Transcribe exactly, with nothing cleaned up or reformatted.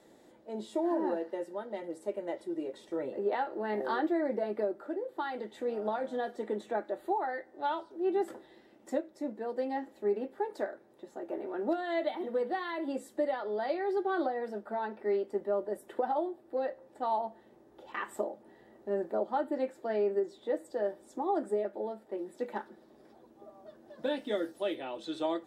In Shorewood, there's one man who's taken that to the extreme. Yeah, when Andrei Rudenko couldn't find a tree large enough to construct a fort, well, he just took to building a three D printer, just like anyone would, and with that, he spit out layers upon layers of concrete to build this twelve-foot tall castle. As Bill Hudson explains, it's just a small example of things to come. Backyard playhouses are